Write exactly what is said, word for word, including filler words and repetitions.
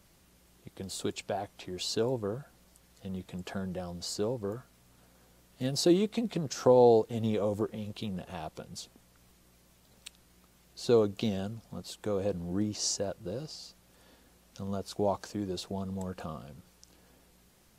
You can switch back to your silver, and you can turn down the silver. And so you can control any over-inking that happens. So again, let's go ahead and reset this, and let's walk through this one more time.